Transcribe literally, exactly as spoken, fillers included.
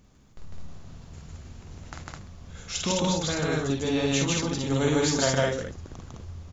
Что устраивает тебя? Я ничего тебе не говорю устраивать.